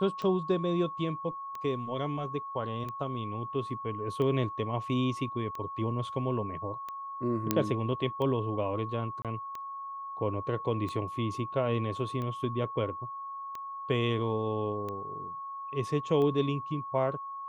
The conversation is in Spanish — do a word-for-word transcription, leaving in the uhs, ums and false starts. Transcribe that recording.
estos shows de medio tiempo que demoran más de cuarenta minutos y pues eso en el tema físico y deportivo no es como lo mejor. Uh-huh. Porque al segundo tiempo los jugadores ya entran con otra condición física, en eso sí no estoy de acuerdo. Pero ese show de Linkin Park